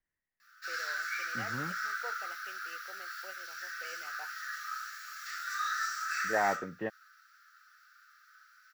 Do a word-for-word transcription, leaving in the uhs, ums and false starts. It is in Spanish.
pero en general uh-huh. es muy poca la gente que come después de las dos pe eme acá. Ya, te entiendo.